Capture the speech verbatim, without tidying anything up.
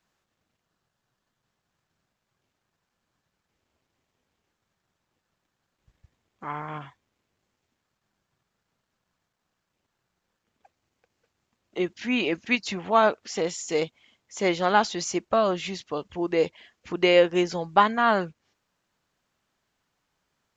Ah. Et puis, et puis tu vois, c'est, c'est, ces gens-là se séparent juste pour, pour des, pour des raisons banales.